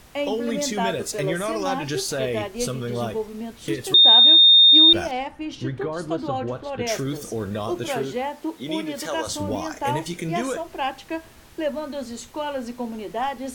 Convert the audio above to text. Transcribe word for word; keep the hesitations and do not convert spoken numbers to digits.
only two minutes, and you're not allowed to just say something like, it's bad, regardless of what's the truth or not the truth. You need to tell us why, and if you can do it, levando as escolas e comunidades